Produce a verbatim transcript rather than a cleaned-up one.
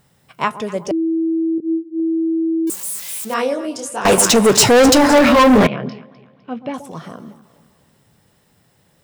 After the death, Naomi decides to return to her homeland of Bethlehem.